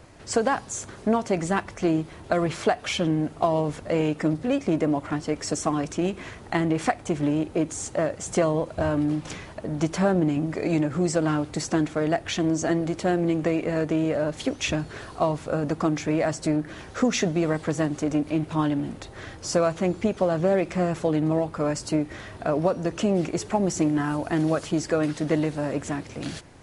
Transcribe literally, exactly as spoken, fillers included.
So that's not exactly a reflection of a completely democratic society, and effectively it's uh, still um, determining, you know, who's allowed to stand for elections and determining the uh, the uh, future of uh, the country as to who should be represented in, in parliament. So I think people are very careful in Morocco as to uh, what the king is promising now and what he's going to deliver exactly.